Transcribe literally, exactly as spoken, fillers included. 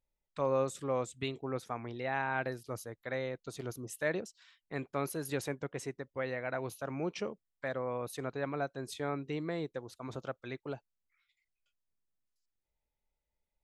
todos los vínculos familiares, los secretos y los misterios. Entonces yo siento que sí te puede llegar a gustar mucho, pero si no te llama la atención, dime y te buscamos otra película.